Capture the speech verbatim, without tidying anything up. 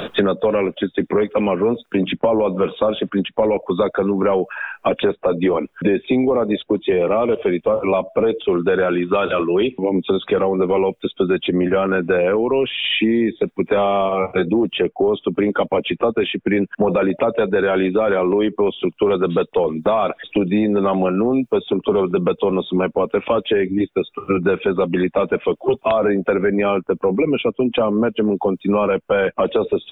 susținător al acestui proiect, am ajuns principalul adversar și principalul acuzat că nu vreau acest stadion. De singura discuție era referitoare la prețul de realizare a lui. Am înțeles că era undeva la optsprezece milioane de euro și se putea reduce costul prin capacitate și prin modalitatea de realizare a lui pe o structură de beton. Dar studiind în amănunt, pe structură de beton nu se mai poate face, există studii de fezabilitate făcut, ar interveni alte probleme și atunci mergem în continuare pe această